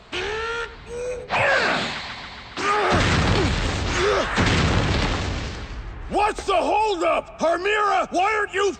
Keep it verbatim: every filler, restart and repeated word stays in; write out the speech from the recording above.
What's the holdup? Harmira, why aren't you